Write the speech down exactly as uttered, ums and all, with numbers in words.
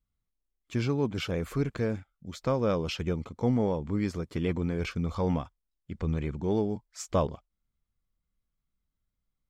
Тяжело дыша и фыркая, усталая лошаденка Комова вывезла телегу на вершину холма и, понурив голову, стала.